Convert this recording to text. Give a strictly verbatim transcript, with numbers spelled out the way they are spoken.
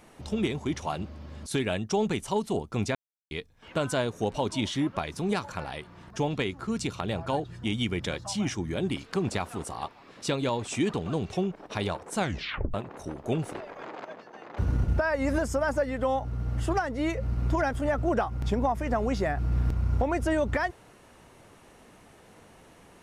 通联回传。虽然装备操作更加简洁，但在火炮技师柏宗亚看来，装备科技含量高，也意味着技术原理更加复杂。想要学懂弄通，还要再一番苦功夫。在一次实弹射击中，输弹机突然出现故障，情况非常危险，我们只有赶。